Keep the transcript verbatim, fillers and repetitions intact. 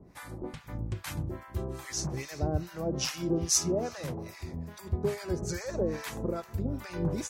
che se ne vanno a giro insieme tutte le sere fra bimbe in discoteca.